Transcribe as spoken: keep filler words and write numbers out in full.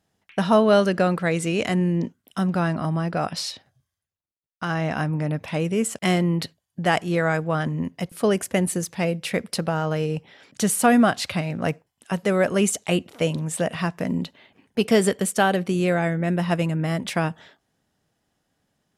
The whole world had gone crazy, and I'm going, oh my gosh, I, I'm going to pay this. And that year I won a full expenses paid trip to Bali. Just so much came. Like there were at least eight things that happened, because at the start of the year I remember having a mantra,